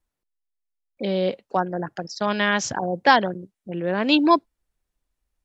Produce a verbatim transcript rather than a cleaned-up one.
Eh, cuando las personas adoptaron el veganismo